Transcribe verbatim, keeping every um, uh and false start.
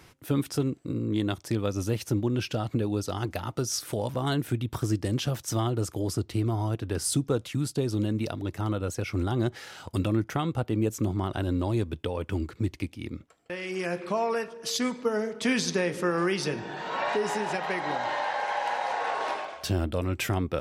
fünfzehn, je nach Zählweise sechzehn Bundesstaaten der U S A gab es Vorwahlen für die Präsidentschaftswahl. Das große Thema heute, der Super Tuesday, so nennen die Amerikaner das ja schon lange. Und Donald Trump hat dem jetzt nochmal eine neue Bedeutung mitgegeben. They uh, call it Super Tuesday for a reason. This is a big one. Tja, Donald Trump